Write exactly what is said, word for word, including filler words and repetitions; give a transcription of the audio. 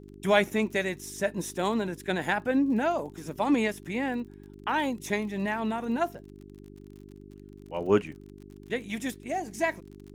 Do I think that it's set in stone that it's going to happen? No, because if I'm E S P N, I ain't changing now, not a nothing. Why would you? Yeah, you just, yes, exactly.